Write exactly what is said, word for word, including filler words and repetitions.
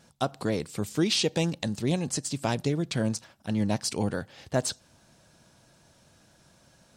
upgrade for free shipping and three sixty-five day returns on your next order. That's